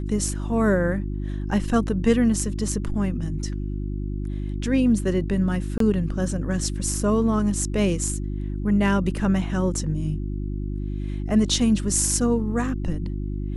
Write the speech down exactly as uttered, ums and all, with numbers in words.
This horror, I felt the bitterness of disappointment. Dreams that had been my food and pleasant rest for so long a space were now become a hell to me. And the change was so rapid